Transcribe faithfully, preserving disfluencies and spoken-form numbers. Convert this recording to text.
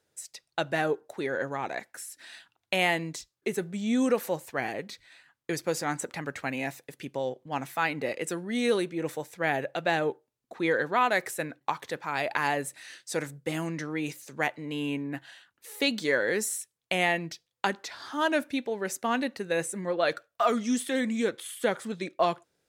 about queer erotics. And it's a beautiful thread. It was posted on September twentieth if people want to find it. It's a really beautiful thread about queer erotics and octopi as sort of boundary-threatening figures. And a ton of people responded to this and were like, are you saying he had sex with the octopus?